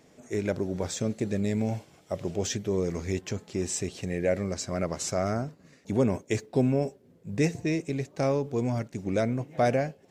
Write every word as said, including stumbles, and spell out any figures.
Eh, la preocupación que tenemos a propósito de los hechos que se generaron la semana pasada, y bueno, es como desde el Estado podemos articularnos para